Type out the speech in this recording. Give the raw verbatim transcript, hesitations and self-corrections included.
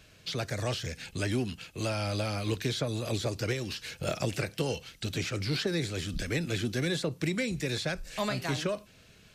la carrossa, la llum, la, la, el que és el, els altaveus, el tractor, tot això ens ho cedeix l'Ajuntament. L'Ajuntament és el primer interessat Home, en que això